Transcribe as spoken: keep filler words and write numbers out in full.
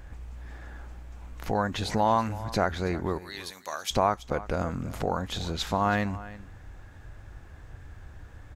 four inches long. It's actually, we're, we're using bar stock, but um, four inches is fine.